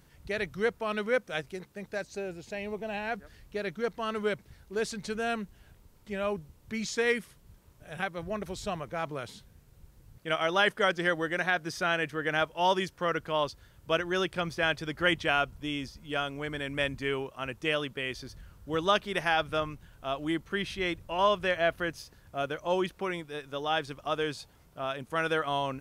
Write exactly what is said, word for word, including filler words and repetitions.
Get a grip on the rip. I think that's uh, the saying we're going to have. Yep. Get a grip on the rip. Listen to them. You know, be safe and have a wonderful summer. God bless. You know, our lifeguards are here. We're going to have the signage. We're going to have all these protocols. But it really comes down to the great job these young women and men do on a daily basis. We're lucky to have them. Uh, we appreciate all of their efforts. Uh, they're always putting the, the lives of others uh, in front of their own.